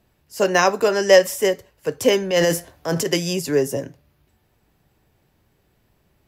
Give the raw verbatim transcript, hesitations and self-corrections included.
So now we're going to let it sit for ten minutes until the yeast risen.